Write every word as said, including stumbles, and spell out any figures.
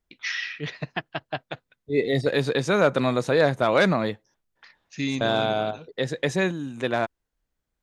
Y eso, eso- ese dato no lo sabía, está bueno, oye. O Sí, no, de sea, verdad. es, es el de la